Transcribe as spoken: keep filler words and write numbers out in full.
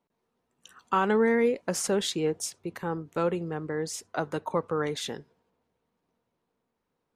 Honorary associates become voting members of the corporation.